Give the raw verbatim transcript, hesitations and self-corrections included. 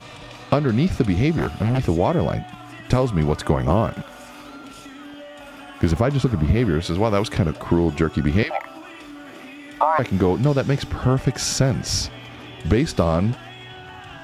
underneath the behavior, underneath the waterline, tells me what's going on. Because if I just look at behavior, it says, wow, that was kind of cruel, jerky behavior. I can go, no, that makes perfect sense based on